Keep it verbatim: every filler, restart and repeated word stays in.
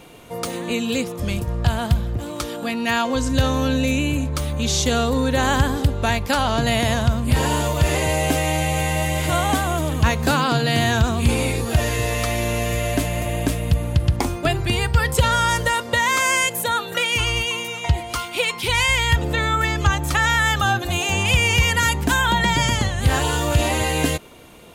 It lifted me up when I was lonely. He showed up. I call him Yahweh. Oh, I call him Yahweh. When people turned their backs on me, he came through in my time of need. I call him Yahweh.